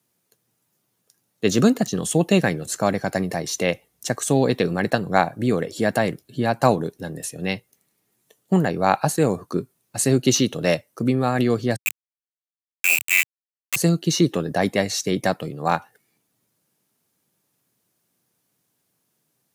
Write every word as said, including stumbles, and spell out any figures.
で、自分たちの想定外の使われ方に対して着想を得て生まれたのがビオレヒアタイル、ヒアタオルなんですよね。本来は汗を拭く汗拭きシートで首周りを冷やす汗拭きシートで代替していたというのは、